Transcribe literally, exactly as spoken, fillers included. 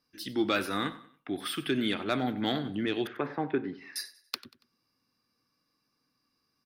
Thibault Bazin pour soutenir l'amendement numéro soixante-dix.